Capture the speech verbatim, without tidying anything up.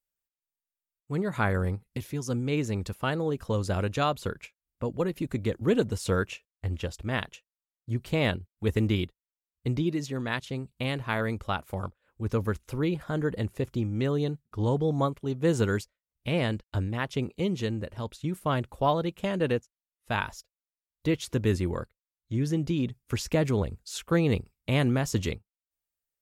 When you're hiring, it feels amazing to finally close out a job search. But what if you could get rid of the search and just match? You can with Indeed. Indeed is your matching and hiring platform with over three hundred fifty million global monthly visitors and a matching engine that helps you find quality candidates fast. Ditch the busy work. Use Indeed for scheduling, screening, and messaging.